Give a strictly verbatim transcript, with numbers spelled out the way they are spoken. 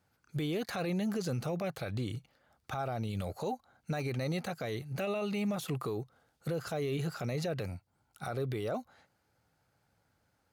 बेयो थारैनो गोजोनथाव बाथ्रा दि भारानि न'खौ नागिरनायनि थाखाय दालालनि मासुलखौ रोखायै होखानाय जादों आरो बेयाव